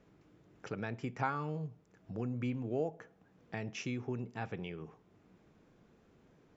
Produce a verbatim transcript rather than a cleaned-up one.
Clementi Town, Moonbeam Walk and Chee Hoon Avenue.